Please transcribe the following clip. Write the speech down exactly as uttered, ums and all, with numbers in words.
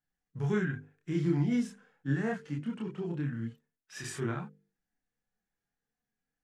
brûle et ionise l'air qui est tout autour de lui. C'est cela?